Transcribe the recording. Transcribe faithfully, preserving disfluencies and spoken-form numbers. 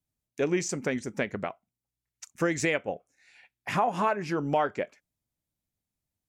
At least some things to think about. For example, how hot is your market?